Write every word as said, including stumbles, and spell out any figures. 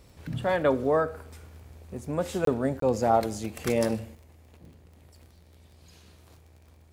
trying to work as much of the wrinkles out as you can.